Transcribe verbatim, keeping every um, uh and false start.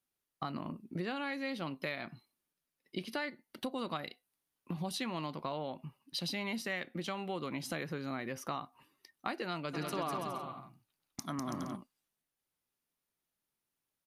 あの、ビジュアライゼーションって、行きたいとことか欲しいものとかを写真にしてビジョンボードにしたりするじゃないですか。あえてなんか実は、あの、